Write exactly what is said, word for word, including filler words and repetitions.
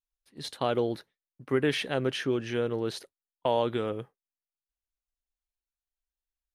is titled "British Amateur Journalist Argo".